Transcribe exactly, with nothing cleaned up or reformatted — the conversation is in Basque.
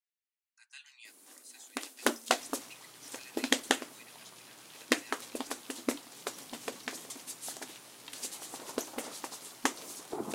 Kataluniako prozesu independentista